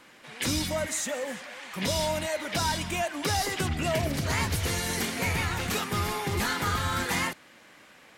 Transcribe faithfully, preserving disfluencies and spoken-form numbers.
Two for the show. Come on, everybody, get ready to blow. Let's do it again. Come on, come on.